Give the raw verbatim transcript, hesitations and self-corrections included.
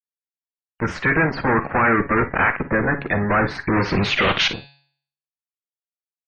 The students will acquire both academic and life skills instruction.